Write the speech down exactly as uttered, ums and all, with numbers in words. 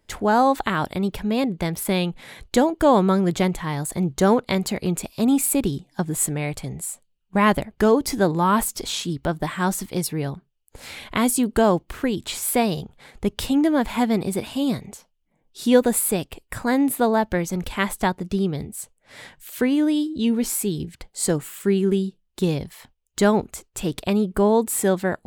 twelve out, and he commanded them, saying, "Don't go among the Gentiles, and don't enter into any city of the Samaritans. Rather, go to the lost sheep of the house of Israel. As you go, preach, saying, the kingdom of heaven is at hand. Heal the sick, cleanse the lepers, and cast out the demons. Freely you received, so freely give. Don't take any gold, silver,